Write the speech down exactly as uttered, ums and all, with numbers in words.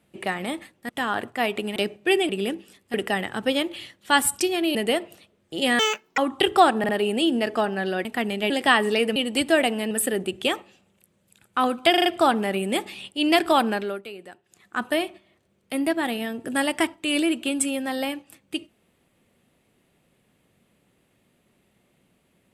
ാണ് ഡാർക്കായിട്ട് ഇങ്ങനെ എപ്പോഴും നേടിയെങ്കിലും എടുക്കുകയാണ്. അപ്പോൾ ഞാൻ ഫസ്റ്റ് ഞാൻ ചെയ്യുന്നത് ഔട്ടർ കോർണറിൽ നിന്ന് ഇന്നർ കോർണറിലോട്ട് കണ്ണിൻ്റെ കാജൽ ഇത് എഴുതി തുടങ്ങുമ്പോൾ ശ്രദ്ധിക്കുക. ഔട്ടർ കോർണറിൽ നിന്ന് ഇന്നർ കോർണറിലോട്ട് എഴുതാം. അപ്പോൾ എന്താ പറയുക, നല്ല കട്ടിയിലിരിക്കുകയും ചെയ്യും, നല്ല തിക്ക്